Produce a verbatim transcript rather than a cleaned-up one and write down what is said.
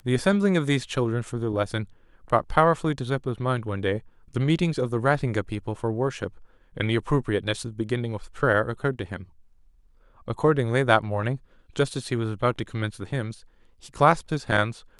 The assembling of these children for their lesson brought powerfully to Zeppo's mind one day the meetings of the Ratinga people for worship, and the appropriateness of beginning with prayer occurred to him. Accordingly, that morning, just as he was about to commence the hymns, he clasped his hands,